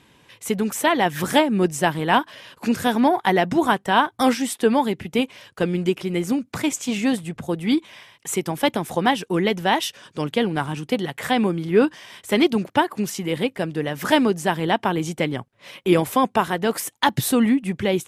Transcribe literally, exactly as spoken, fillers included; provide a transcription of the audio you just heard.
C'est donc ça la vraie mozzarella, contrairement à la burrata, injustement réputée comme une déclinaison prestigieuse du produit. C'est en fait un fromage au lait de vache dans lequel on a rajouté de la crème au milieu. Ça n'est donc pas considéré comme de la vraie mozzarella par les Italiens. Et enfin, paradoxe absolu du plat